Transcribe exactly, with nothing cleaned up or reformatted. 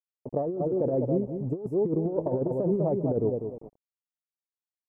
ಪ್ರಾಯೋಜಕರಾಗಿ Jose ಕ್ಯೂರ್ವೋ ಅವರು ಸಹಿ ಹಾಕಿದರು.